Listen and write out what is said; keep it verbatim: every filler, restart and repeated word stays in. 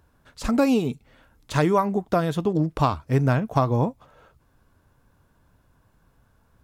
상당히 자유한국당에서도 우파, 옛날 과거